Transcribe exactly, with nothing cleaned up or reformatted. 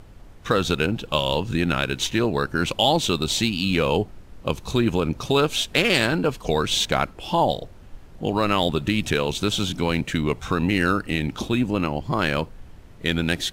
president of the United Steelworkers, also the C E O of Cleveland Cliffs, and, of course, Scott Paul. We'll run all the details. This is going to uh, premiere in Cleveland, Ohio, in the next